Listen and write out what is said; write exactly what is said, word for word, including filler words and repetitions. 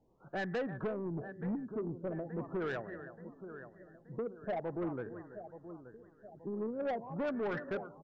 And they've gained nothing from it materially, but probably lose. Watch them worship